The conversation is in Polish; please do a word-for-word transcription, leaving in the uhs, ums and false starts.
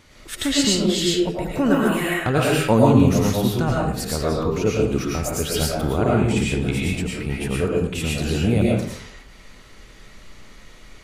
Wcześniejsi opiekunowie. Ależ oni muszą sultana, wskazał pogrzebny duszpasterz sanktuarium siedemdziesięciopięcioletni ksiądz Żenier.